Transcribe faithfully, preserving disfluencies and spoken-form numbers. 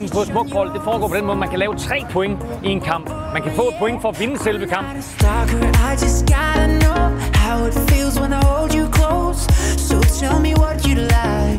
På smukbold, det foregår på den måde, man kan lave tre point i en kamp. Man kan få et point for at vinde selve kampen.